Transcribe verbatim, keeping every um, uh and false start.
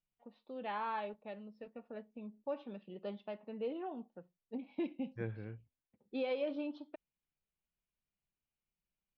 costurar, eu quero não sei o que. Eu falei assim, poxa, meu filho, então a gente vai aprender juntas. Aham. E aí a gente